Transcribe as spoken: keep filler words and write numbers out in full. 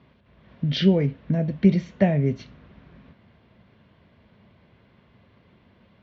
джой надо переставить